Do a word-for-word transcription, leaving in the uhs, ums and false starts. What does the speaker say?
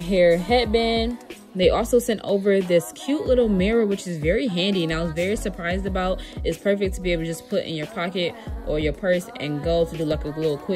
hair headband. They also sent over this cute little mirror, which is very handy and I was very surprised about. It's perfect to be able to just put in your pocket or your purse and go to do like a little quick